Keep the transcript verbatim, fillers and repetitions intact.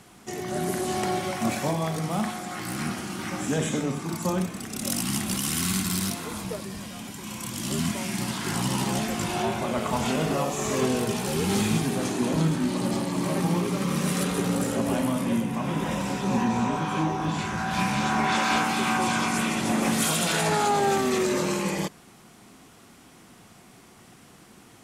Hervorragend gemacht. Sehr schönes Flugzeug. Auch bei der Corsair gab es verschiedene Versionen, die es gab einmal den Bubble, die geflogen ist.